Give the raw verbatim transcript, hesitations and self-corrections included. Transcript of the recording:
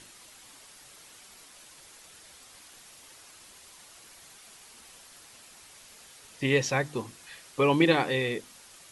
Sí, exacto. Pero mira, eh